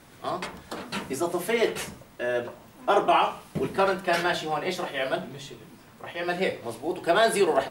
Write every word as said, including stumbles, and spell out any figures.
اه اذا طفيت آه أربعة والكرنت كان ماشي هون ايش راح يعمل؟ راح يعمل هيك مظبوط، وكمان زيرو راح